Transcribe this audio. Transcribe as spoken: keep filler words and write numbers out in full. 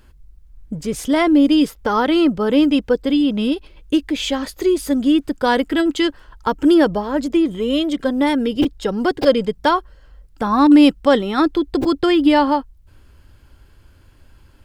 जिसलै मेरी सतारें ब'रें दी भतरीऽ ने इक शास्त्रीय संगीत कार्यक्रम च अपनी अबाज दी रेंज कन्नै मिगी चंभत करी दित्ता तां में भलेआं तुत्त बुत्त होई गेआ हा।